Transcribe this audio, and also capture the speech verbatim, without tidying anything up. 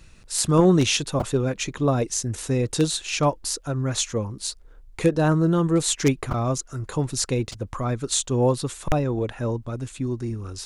Smolny shut off electric lights in theatres, shops and restaurants, cut down the number of streetcars and confiscated the private stores of firewood held by the fuel dealers.